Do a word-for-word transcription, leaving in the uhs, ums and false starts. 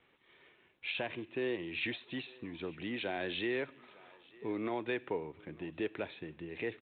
Charité et justice nous obligent à agir au nom des pauvres, des déplacés, des réfugiés.